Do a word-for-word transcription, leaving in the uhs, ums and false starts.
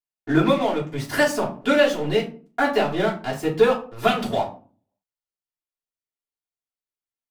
Le moment le plus stressant de la journée intervient à sept heures vingt-trois.